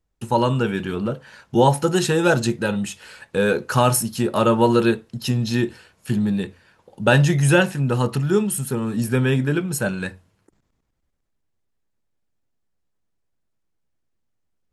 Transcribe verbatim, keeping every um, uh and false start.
falan da veriyorlar. Bu hafta da şey vereceklermiş. Ee, Cars iki arabaları ikinci filmini. Bence güzel filmdi. Hatırlıyor musun sen onu? İzlemeye gidelim mi senle?